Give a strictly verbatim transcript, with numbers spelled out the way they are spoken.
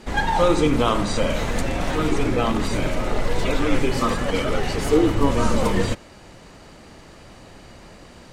Closing down sale. Closing down sale. Every bit must go. All products on sale.